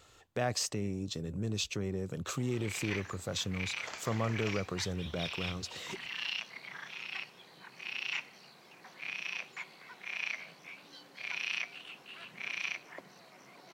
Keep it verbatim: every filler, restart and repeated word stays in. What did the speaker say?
backstage and administrative and creative theater professionals from underrepresented backgrounds.